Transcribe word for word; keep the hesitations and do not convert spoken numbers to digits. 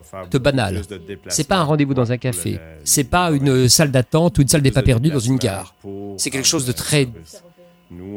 de banal. C'est pas un rendez-vous dans un café. C'est pas une salle d'attente ou une salle des pas perdus dans une gare. C'est quelque chose de très